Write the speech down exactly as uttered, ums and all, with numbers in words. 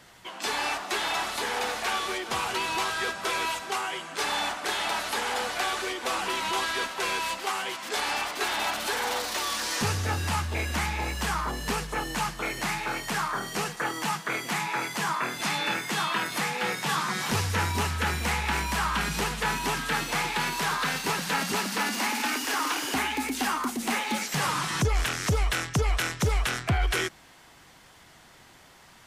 Everybody put your fists right. Everybody put your fists right. Put your fucking hands up. Put your fucking hands up. Put your fucking hands up. Hands up, hands up. Put your, put your hands up. Put your, put your hands up. Put your, put your hands up. Hands up, hands up. Jump, jump, jump, jump. Every